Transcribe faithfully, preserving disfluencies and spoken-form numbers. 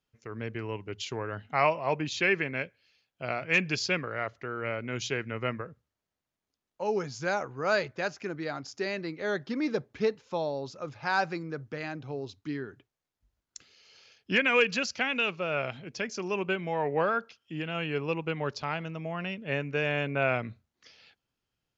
or maybe a little bit shorter. I'll I'll be shaving it uh, in December after uh, No Shave November. Oh, is that right? That's going to be outstanding. Eric, give me the pitfalls of having the Bandholes beard. You know, it just kind of, uh, it takes a little bit more work, you know, you a little bit more time in the morning. And then um,